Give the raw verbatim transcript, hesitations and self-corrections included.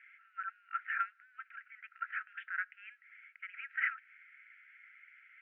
هو له أصحابه وأنتوا الاتنين ليكوا أصحاب مشتركين، يعني في مساحة.